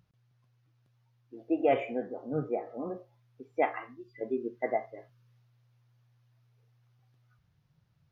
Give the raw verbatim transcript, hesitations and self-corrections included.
Il dégage une odeur nauséabonde et sert à dissuader les prédateurs.